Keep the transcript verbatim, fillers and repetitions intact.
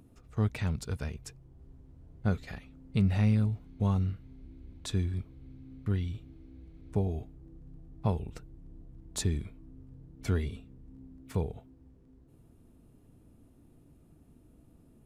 for a count of eight. Okay, inhale, one, two, three, four. Hold, two, three, four.